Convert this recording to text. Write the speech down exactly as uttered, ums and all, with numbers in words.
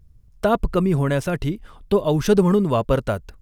ताप कमी होण्यासाठी तो औषध म्हणून वापरतात.